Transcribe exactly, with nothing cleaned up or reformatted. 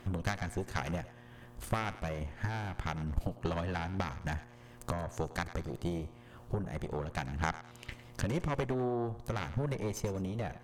มูลค่าการซื้อขายเนี่ยฟาดไป ห้าพันหกร้อย ล้านบาทนะก็โฟกัสไปอยู่ที่หุ้น ไอ พี โอ แล้วกันนะครับคราวนี้พอไปดูตลาดหุ้นในเอเชียวันนี้เนี่ย